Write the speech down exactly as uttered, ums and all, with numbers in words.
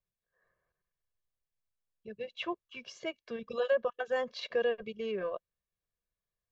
Ya böyle çok yüksek duygulara bazen çıkarabiliyor.